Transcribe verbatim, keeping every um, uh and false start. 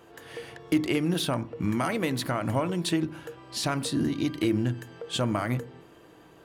Et emne, som mange mennesker har en holdning til, samtidig et emne, som mange